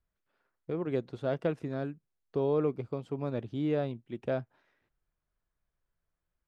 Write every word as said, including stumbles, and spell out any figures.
Pues porque tú sabes que al final todo lo que es consumo de energía implica